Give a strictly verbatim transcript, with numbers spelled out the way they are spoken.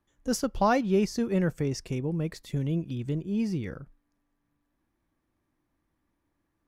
The supplied Yaesu interface cable makes tuning even easier.